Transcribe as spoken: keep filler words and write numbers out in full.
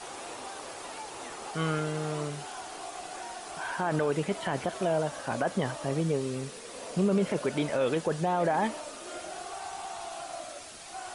Ừm, Hà Nội thì khách sạn chắc là, là khá đắt nhỉ, tại vì những nhưng mà mình phải quyết định ở cái quận nào đã.